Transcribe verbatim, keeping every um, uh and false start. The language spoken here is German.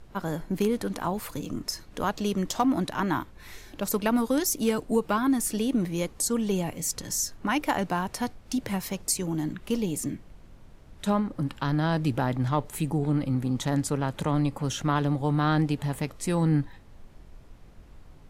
Wild und aufregend. Dort leben Tom und Anna. Doch so glamourös ihr urbanes Leben wirkt, so leer ist es. Maike Albart hat Die Perfektionen gelesen. Tom und Anna, die beiden Hauptfiguren in Vincenzo Latronicos schmalem Roman Die Perfektionen,